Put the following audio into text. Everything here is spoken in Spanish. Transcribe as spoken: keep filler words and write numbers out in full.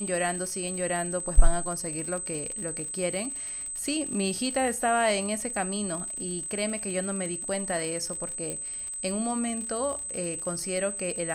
llorando, siguen llorando, pues van a conseguir lo que, lo que quieren. Sí, mi hijita estaba en ese camino y créeme que yo no me di cuenta de eso porque en un momento eh, considero que el